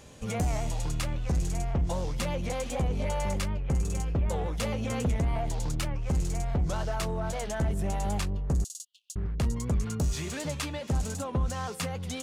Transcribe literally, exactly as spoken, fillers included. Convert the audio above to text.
Yeah. Oh yeah yeah yeah yeah. Oh yeah yeah yeah. まだ終われないぜ。自分で決めた部ともなう責任